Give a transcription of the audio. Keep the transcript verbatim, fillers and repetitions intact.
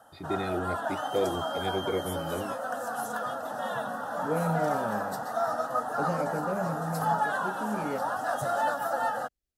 Si tiene algún artista o algún género que recomendarme. Bueno, o sea, cuéntame más o menos qué escuchas y